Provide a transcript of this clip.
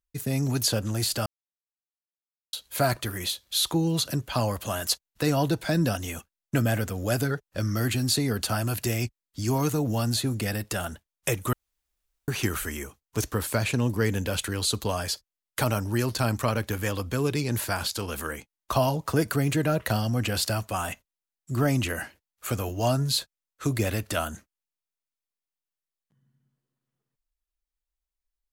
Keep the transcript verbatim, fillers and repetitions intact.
everything would suddenly stop. Factories, schools, and power plants, they all depend on you. No matter the weather, emergency, or time of day, you're the ones who get it done. At Grainger, we're here for you with professional-grade industrial supplies. Count on real-time product availability and fast delivery. Call, click Grainger dot com, or just stop by. Grainger, for the ones who get it done.